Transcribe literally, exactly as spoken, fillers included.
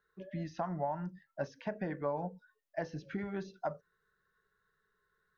be someone as capable as his previous